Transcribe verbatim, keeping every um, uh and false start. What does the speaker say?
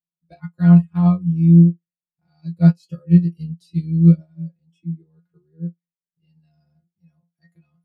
background, how you uh, got started into uh, into your career in uh, you know economics.